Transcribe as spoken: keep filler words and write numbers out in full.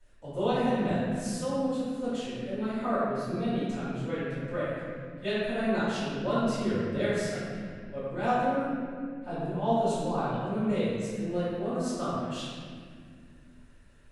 Although I had met so much affliction, and my heart was many times ready to break, yet could I not shed one tear in their sight, but rather had been all this while in amaze, and like one astonished.